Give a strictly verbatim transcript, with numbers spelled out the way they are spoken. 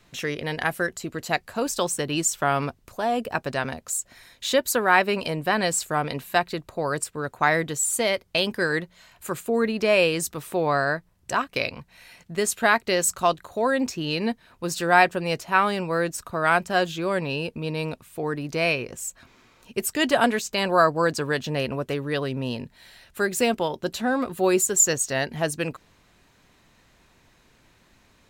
in an effort to protect coastal cities from plague epidemics. Ships arriving in Venice from infected ports were required to sit anchored for forty days before docking. This practice, called quarantine, was derived from the Italian words quaranta giorni, meaning forty days. It's good to understand where our words originate and what they really mean. For example, the term voice assistant has been